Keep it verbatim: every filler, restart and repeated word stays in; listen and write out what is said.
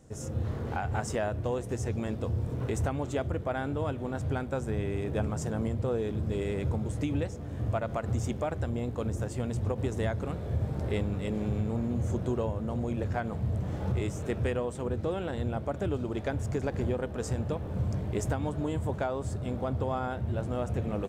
hacia todo este segmento. Estamos ya preparando algunas plantas de, de almacenamiento de, de combustibles para participar también con estaciones propias de Acron en, en un futuro no muy lejano. Este, pero sobre todo en la, en la parte de los lubricantes, que es la que yo represento, estamos muy enfocados en cuanto a las nuevas tecnologías.